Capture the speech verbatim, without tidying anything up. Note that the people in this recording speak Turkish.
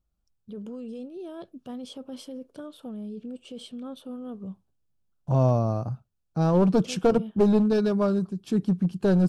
Ya bu yeni ya. Ben işe başladıktan sonra ya yirmi üç yaşımdan sonra bu. Aa. Ha, orada Tabii çıkarıp tabii. belinden emaneti çekip iki tane